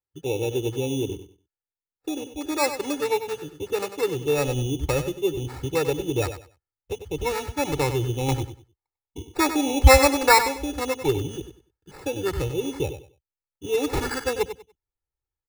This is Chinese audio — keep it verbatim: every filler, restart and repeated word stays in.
躲在这个监狱里。这里不知道什么时候开始出现了各种各样的谜团和各种奇怪的力量，而普通人看不到这些东西。这些谜团和力量都非常的诡异，甚至很危险，尤其是这个